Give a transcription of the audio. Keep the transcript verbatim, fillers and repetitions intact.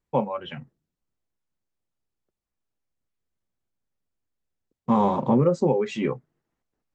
ファーもあるじゃん。ああ、油そば美味しいよ。